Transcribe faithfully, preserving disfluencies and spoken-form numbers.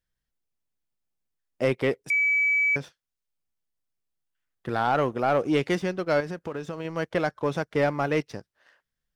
Es que, claro, claro. Y es que siento que a veces por eso mismo es que las cosas quedan mal hechas.